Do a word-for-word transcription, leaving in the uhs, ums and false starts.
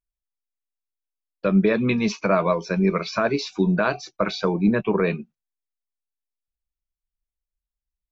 També administrava els aniversaris fundats per Saurina Torrent.